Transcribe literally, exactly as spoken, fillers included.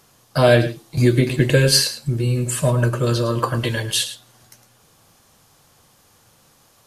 are ubiquitous, being found across all continents.